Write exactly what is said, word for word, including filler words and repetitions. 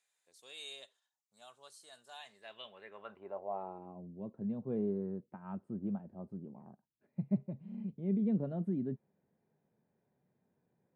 所以你要说现在你再问我这个问题的话，我肯定会答自己买票自己玩因为毕竟可能自己的